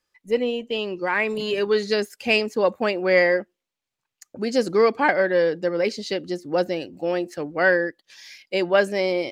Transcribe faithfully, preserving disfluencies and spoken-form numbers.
did anything grimy. It was just came to a point where we just grew apart, or the, the relationship just wasn't going to work. It wasn't